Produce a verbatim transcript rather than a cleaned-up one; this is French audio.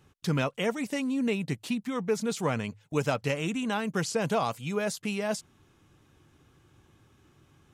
to mail everything you need to keep your business running with up to eighty-nine percent off U S P S